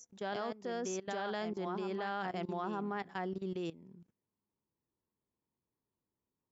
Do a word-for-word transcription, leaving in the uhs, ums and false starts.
Altus Jalan Jendela and Mohamed Ali Lane.